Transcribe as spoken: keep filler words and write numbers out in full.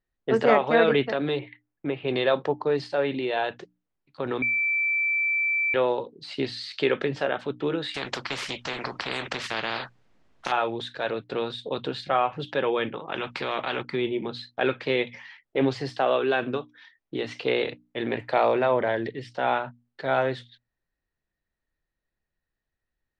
El O sea trabajo que de ahorita ahorita, me, me genera un poco de estabilidad económica, pero si es- quiero pensar a futuro, siento que sí tengo que empezar a, a buscar otros, otros trabajos, pero bueno, a lo que, va- a lo que vinimos, a lo que hemos estado hablando, y es que el mercado laboral está cada vez